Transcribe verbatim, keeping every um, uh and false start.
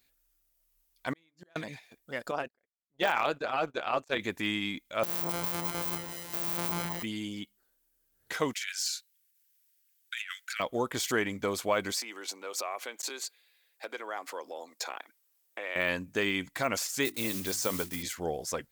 I mean, I mean yeah, go ahead. Yeah, I'll, I'll, I'll take it. The uh, the coaches, you know, kind of orchestrating those wide receivers and those offenses have been around for a long time, and they've kind of fit into some of these roles. Like